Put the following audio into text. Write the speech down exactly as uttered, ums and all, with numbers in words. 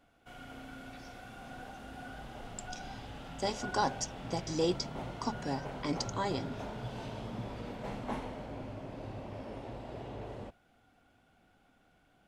They forgot that lead, copper, and iron